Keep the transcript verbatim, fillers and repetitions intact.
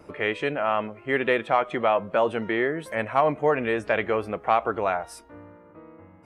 Location. I'm here today to talk to you about Belgian beers and how important it is that it goes in the proper glass.